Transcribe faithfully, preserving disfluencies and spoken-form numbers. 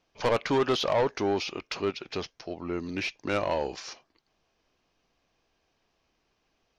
Reparatur des Autos tritt das Problem nicht mehr auf.